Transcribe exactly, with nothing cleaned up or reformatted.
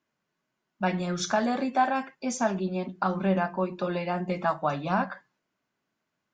Baina euskal herritarrak ez al ginen aurrerakoi, tolerante eta guayak?